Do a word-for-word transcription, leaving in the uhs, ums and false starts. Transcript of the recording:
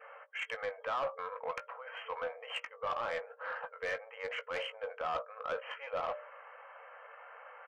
Stimmen Daten und Prüfsummen nicht überein, werden die entsprechenden Daten als fehlerhaft